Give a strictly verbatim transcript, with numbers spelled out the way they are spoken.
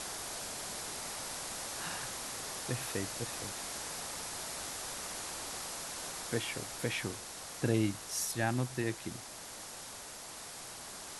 Perfeito, perfeito. Fechou, fechou. Trades, já anotei aqui.